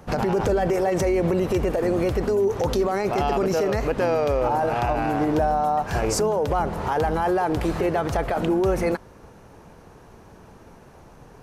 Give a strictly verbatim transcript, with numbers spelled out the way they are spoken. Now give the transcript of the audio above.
Tapi betul lah deadline saya beli kereta tak tengok kereta tu okey bang kan, kereta ah, condition betul, eh. Betul. Alhamdulillah. Ah. So bang, alang-alang kita dah bercakap dua, saya nak